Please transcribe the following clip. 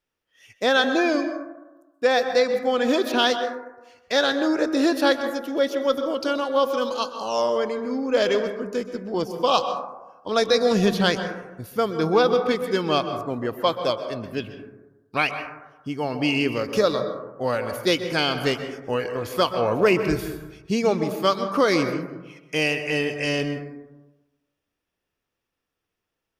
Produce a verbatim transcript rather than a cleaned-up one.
And I knew that they was going to hitchhike, and I knew that the hitchhiking situation wasn't going to turn out well for them. I already knew that. It was predictable as fuck. I'm like, they're going to hitchhike, and some, whoever picks them up is going to be a fucked up individual, right? He's going to be either a killer or an escape convict or, or, something, or a rapist. He's going to be something crazy, and, and, and